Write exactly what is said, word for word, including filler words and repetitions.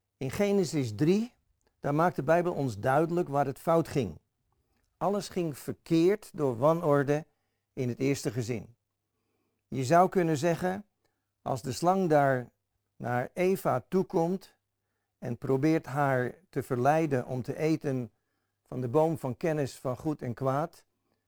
In Genesis drie, daar maakt de Bijbel ons duidelijk waar het fout ging. Alles ging verkeerd door wanorde in het eerste gezin. Je zou kunnen zeggen, als de slang daar naar Eva toekomt en probeert haar te verleiden om te eten van de boom van kennis van goed en kwaad,